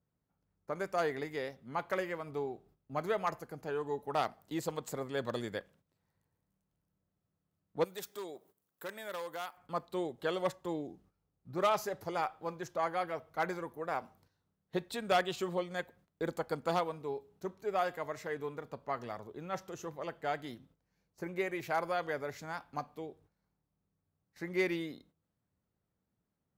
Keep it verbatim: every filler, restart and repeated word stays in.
ತಂದೆ ತಾಯಿಗಳಿಗೆ ಮಕ್ಕಳಿಗೆ ಒಂದು ಮದುವೆ ಮಾಡ್ತಕ್ಕಂಥ ಯೋಗವು ಕೂಡ ಈ ಸಂವತ್ಸರದಲ್ಲೇ ಬರಲಿದೆ. ಒಂದಿಷ್ಟು ಕಣ್ಣಿನ ರೋಗ ಮತ್ತು ಕೆಲವಷ್ಟು ದುರಾಸೆ ಫಲ ಒಂದಿಷ್ಟು ಆಗಾಗ ಕಾಡಿದರೂ ಕೂಡ ಹೆಚ್ಚಿನದಾಗಿ ಶುಭಫಲನೆ ಇರತಕ್ಕಂತಹ ಒಂದು ತೃಪ್ತಿದಾಯಕ ವರ್ಷ ಇದು ಅಂದರೆ ತಪ್ಪಾಗಲಾರದು. ಇನ್ನಷ್ಟು ಶುಭಫಲಕ್ಕಾಗಿ ಶೃಂಗೇರಿ ಶಾರದಾಂಬೆಯ ದರ್ಶನ ಮತ್ತು ಶೃಂಗೇರಿ